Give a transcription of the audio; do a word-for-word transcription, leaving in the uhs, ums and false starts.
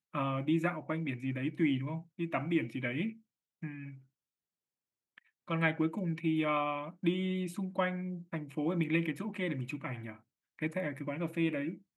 Ờ, đi dạo quanh biển gì đấy tùy, đúng không? Đi tắm biển gì đấy. Ừm. Còn ngày cuối cùng thì, ờ, đi xung quanh thành phố thì mình lên cái chỗ kia để mình chụp ảnh nhỉ? Cái th cái quán cà phê đấy.